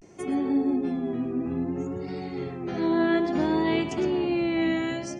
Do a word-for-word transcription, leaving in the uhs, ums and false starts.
and my tears